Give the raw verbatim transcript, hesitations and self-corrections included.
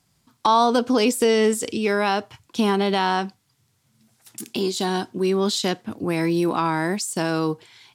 all the places, Europe, Canada, Asia, we will ship where you are. So